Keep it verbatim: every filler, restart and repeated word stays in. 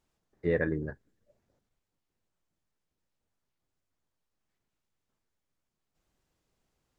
Sí, era linda.